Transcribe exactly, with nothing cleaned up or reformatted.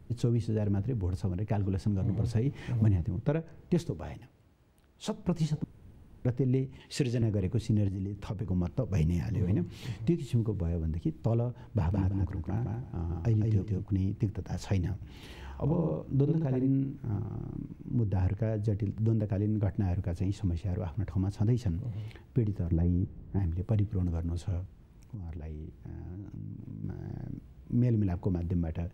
चौबिस हजार मात्रै भोट छ भनेर क्यालकुलेसन गर्नुपर्छ है भनेको थियौँ। तर त्यस्तो भएन, शत प्रतिशत र त्यसले सृजना गरेको सिनर्जीले थपेको मत त भइ नै हाल्यो होइन। त्यो किसिमको भयो भनेदेखि तल भावनात्मक रूपमा अहिले त्यो कुनै तिक्तता छैन। अब द्वन्द्वकालीन मुद्दाहरूका जटिल द्वन्द्वकालीन घटनाहरूका चाहिँ समस्याहरू आफ्नो ठाउँमा छँदैछन्। पीडितहरूलाई हामीले परिपूर्ण गर्नु छ, उहाँहरूलाई मेलमिलापको माध्यमबाट